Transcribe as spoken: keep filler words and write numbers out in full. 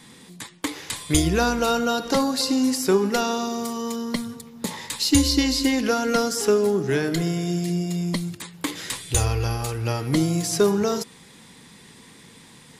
咪啦啦啦哆西嗦啦，西西西啦啦嗦re咪，啦啦啦咪嗦啦。